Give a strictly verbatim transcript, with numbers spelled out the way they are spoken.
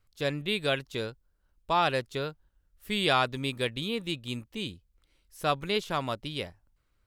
चंडीगढ़ च भारत च फी आदमी गड्डियें दी गिनती सभनें शा मती ऐ।